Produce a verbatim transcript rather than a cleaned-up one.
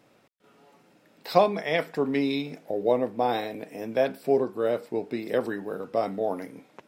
Come After Me or One of Mine, and that photograph will be everywhere by morning.